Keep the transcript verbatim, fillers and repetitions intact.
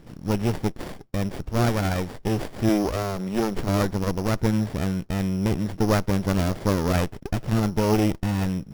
logistics and supply-wise is to um, you're in charge of all the weapons and, and maintenance of the weapons, and also like accountability and